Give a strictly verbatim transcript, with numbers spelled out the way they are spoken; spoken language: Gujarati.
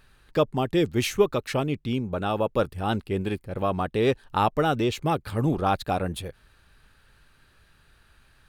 કપ માટે વિશ્વ કક્ષાની ટીમ બનાવવા પર ધ્યાન કેન્દ્રિત કરવા માટે આપણા દેશમાં ઘણું રાજકારણ છે.